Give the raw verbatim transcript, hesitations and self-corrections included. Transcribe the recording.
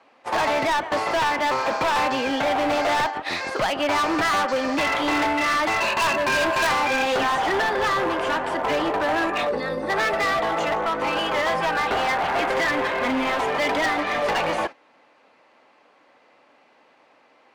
Started up a startup, the party, living it up. Swag it out my way, Nicki Minaj, other than Friday. La la, me drops of paper. La la la la, don't trip on haters. Yeah, my hair, it's done, my nails, they're done. Swag it.